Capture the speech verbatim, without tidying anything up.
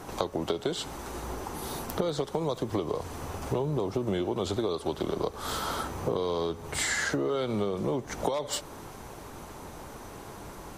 ფაკულტეტის და ეს რა თქმა უნდა მათი უფლებაა რომ დაუშვათ მიიღოთ ასეთი გადაწყვეტილება. ჩვენ ნუ გვაქვს